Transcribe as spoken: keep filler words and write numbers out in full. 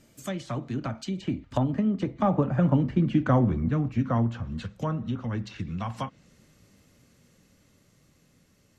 揮手表達支持。旁聽席包括香港天主教榮休主教陳植君以及係前立法